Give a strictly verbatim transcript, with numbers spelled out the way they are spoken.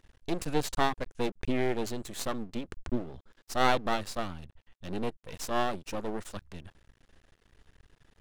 Into this topic they peered as into some deep pool, side by side, and in it they saw each other reflected.